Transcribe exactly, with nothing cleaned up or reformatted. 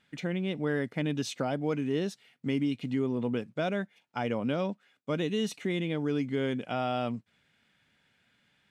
turning it where it kind of describe what it is. Maybe it could do a little bit better. I don't know, but it is creating a really good, um,